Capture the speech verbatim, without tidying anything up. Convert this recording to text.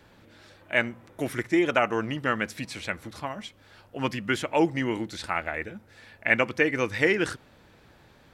En conflicteren daardoor niet meer met fietsers en voetgangers. Omdat die bussen ook nieuwe routes gaan rijden. En dat betekent dat hele